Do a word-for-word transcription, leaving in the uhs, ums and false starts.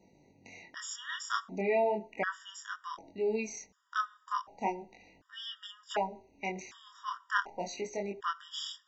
Bro Louis Kang Song and was recently published.